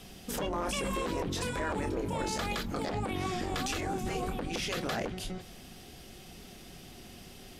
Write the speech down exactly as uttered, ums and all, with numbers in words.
philosophy, and just bear with me for a second, okay? Do you think we should, like,